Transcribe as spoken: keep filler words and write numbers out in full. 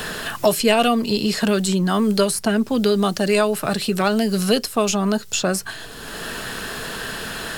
ofiarom i ich rodzinom dostępu do materiałów archiwalnych wytworzonych przez